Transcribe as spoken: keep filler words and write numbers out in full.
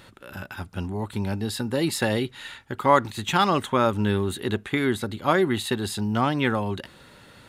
uh, have been working on this, and they say, according to Channel twelve News, it appears that the Irish citizen nine-year-old